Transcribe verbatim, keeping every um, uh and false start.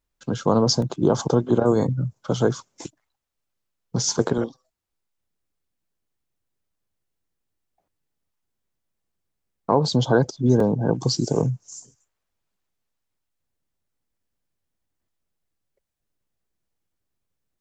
مش وانا مثلا كبير فترة كبيرة أوي يعني، فشايفه. بس فاكر. اه بس مش حاجات كبيرة يعني، حاجات بسيطة أوي.